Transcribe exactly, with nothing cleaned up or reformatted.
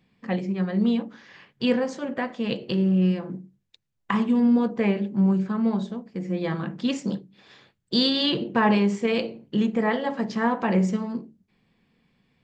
Cali se llama el mío, y resulta que eh, hay un motel muy famoso que se llama Kiss Me, y parece, literal, la fachada parece un